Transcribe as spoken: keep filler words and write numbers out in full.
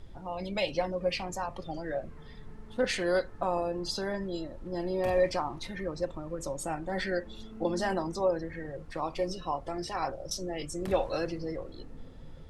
然后你每一站都会上下不同的人。确实，呃，随着你年龄越来越长，确实有些朋友会走散，但是我们现在能做的就是主要珍惜好当下的，现在已经有了的这些友谊。